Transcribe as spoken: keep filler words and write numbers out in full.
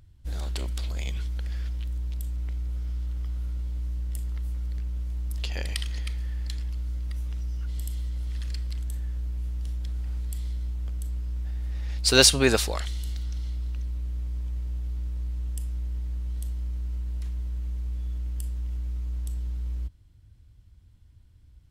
I'll do a plane. Okay. So this will be the floor.